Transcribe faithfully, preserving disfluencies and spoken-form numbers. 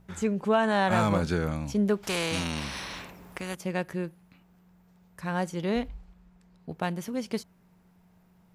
지금 구하나라고. 아, 맞아요. 진돗개. 음. 그래서 제가 그 강아지를 오빠한테 소개시켜